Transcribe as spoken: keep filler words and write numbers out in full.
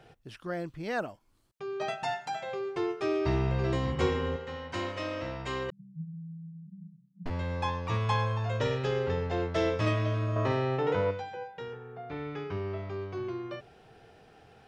is grand piano.